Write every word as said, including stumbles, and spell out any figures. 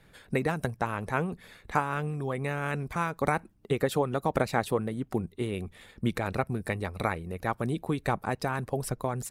ในด้านต่างๆทั้งทางหน่วยงานภาครัฐเอกชนแล้วก็ประชาชนในญี่ปุ่นเองมีการรับมือกันอย่างไรนะครับวันนี้คุยกับอาจารย์พงศกร